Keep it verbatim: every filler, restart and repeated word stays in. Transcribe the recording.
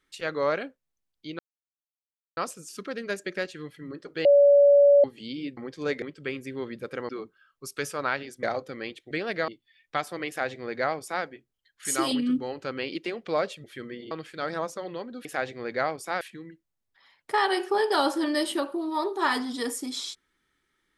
agora. E, nossa, super dentro da expectativa. Um filme muito bem desenvolvido, muito legal, muito bem desenvolvido. A trama dos personagens legal também, tipo, bem legal. Passa uma mensagem legal, sabe? O final Sim. muito bom também. E tem um plot no filme, no final, em relação ao nome do mensagem legal, sabe? Filme. Cara, que legal. Você me deixou com vontade de assistir.